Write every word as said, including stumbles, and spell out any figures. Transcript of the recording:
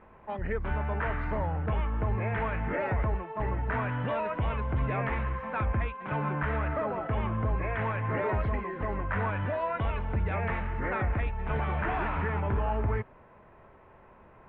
Here's another love song. On, on the one, yeah. on, the, on the one. Honest, honestly, y'all need to stop hating on the one. On the, on the, on the one, yeah. on, the, on the one. Honestly, y'all need to stop hating on the one. We came a long way.